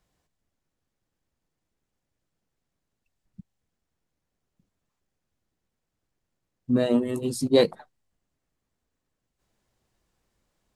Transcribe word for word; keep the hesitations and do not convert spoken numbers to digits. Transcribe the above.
Bene, sì,